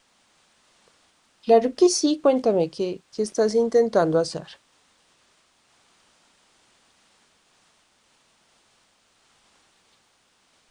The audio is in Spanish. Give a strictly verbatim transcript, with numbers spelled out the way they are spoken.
Claro que sí, cuéntame qué, qué estás intentando hacer.